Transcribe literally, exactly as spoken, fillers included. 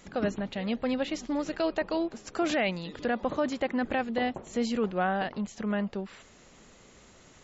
znaczenie, ponieważ jest muzyką taką z korzeni, która pochodzi tak naprawdę ze źródła instrumentów